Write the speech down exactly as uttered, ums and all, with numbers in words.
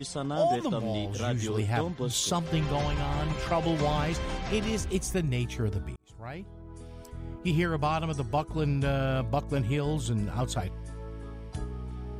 All the malls usually have something going on, trouble-wise. It is, it's the nature of the beast, right? You hear about them at the Buckland, uh, Buckland Hills and outside